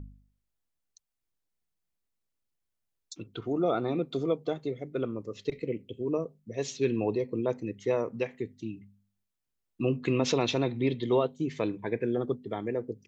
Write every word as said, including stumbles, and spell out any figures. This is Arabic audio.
الطفولة، أنا أيام الطفولة بتاعتي بحب لما بفتكر الطفولة بحس بالمواضيع كلها كانت فيها ضحك كتير. ممكن مثلا عشان أنا كبير دلوقتي، فالحاجات اللي أنا كنت بعملها كنت